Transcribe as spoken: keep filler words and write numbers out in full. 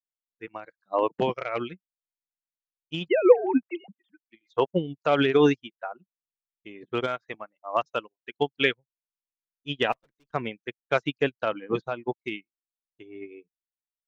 de marcador borrable y ya lo último que se utilizó fue un tablero digital, que eso era, se manejaba bastante complejo y ya prácticamente casi que el tablero es algo que, que